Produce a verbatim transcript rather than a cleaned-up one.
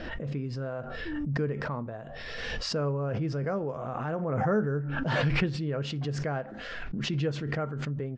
if he's uh, good at combat. So uh, he's like, oh, uh, I don't want to hurt her because, you know, she just got, she just recovered from being